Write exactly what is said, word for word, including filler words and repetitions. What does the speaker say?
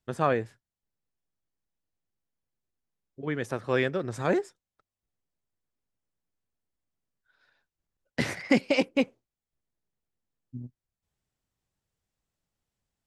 ¿No sabes? Uy, ¿me estás jodiendo? ¿No sabes?